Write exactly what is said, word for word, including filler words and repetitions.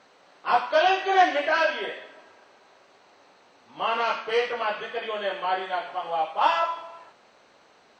આ કલંકને મિટાવીએ. માના પેટમાં દીકરીઓને મારી નાખવાનું આ પાપ